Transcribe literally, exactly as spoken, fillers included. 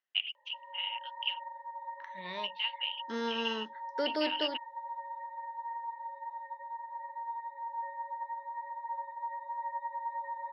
vẽ lịch trình mà, ơ, kiểu, À, mình đang vẽ lịch trình thì ừm, tui mình tui bảo là tui bạn